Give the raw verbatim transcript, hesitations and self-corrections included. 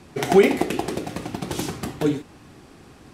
quick, or you